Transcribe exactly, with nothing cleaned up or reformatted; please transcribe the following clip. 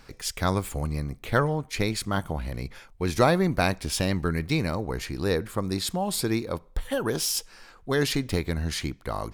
Californian Carol Chase McElhenney was driving back to San Bernardino, where she lived, from the small city of Paris, where she'd taken her sheepdog.